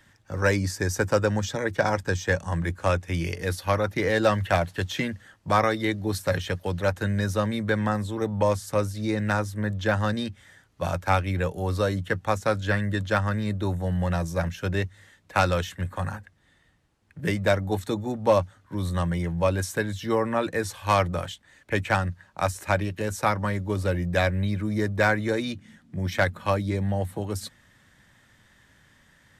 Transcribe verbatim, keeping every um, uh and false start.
رئیس ستاد مشترک ارتش آمریکا طی اظهاراتی اعلام کرد که چین برای گسترش قدرت نظامی به منظور بازسازی نظم جهانی و تغییر اوضاعی که پس از جنگ جهانی دوم منظم شده تلاش می‌کند. وی در گفتگو با روزنامه وال استریت ژورنال اظهار داشت پکن از طریق سرمایه گذاری در نیروی دریایی موشک‌های مافوق